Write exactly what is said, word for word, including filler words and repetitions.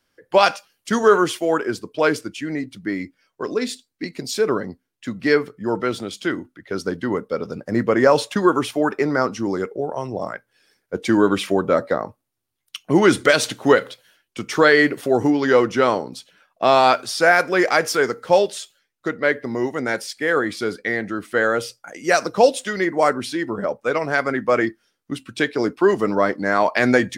But Two Rivers Ford is the place that you need to be, or at least be considering to give your business to, because they do it better than anybody else. Two Rivers Ford in Mount Juliet, or online at two rivers ford dot com. Who is best equipped to trade for Julio Jones? Uh, sadly, I'd say the Colts could make the move, and that's scary, says Andrew Ferris. Yeah, the Colts do need wide receiver help. They don't have anybody who's particularly proven right now, and they